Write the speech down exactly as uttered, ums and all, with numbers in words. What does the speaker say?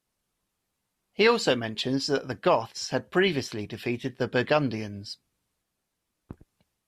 He also mentions that the Goths had previously defeated the Burgundians.